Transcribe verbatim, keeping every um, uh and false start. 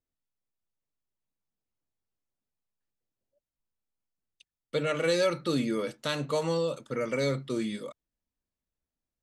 Pero alrededor tuyo, están cómodos, pero alrededor tuyo.